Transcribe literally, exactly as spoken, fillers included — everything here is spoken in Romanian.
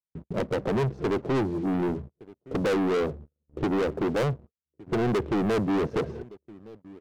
apartament, să recuzi, să dai chiria cuiva, spunând de chei mod D S S.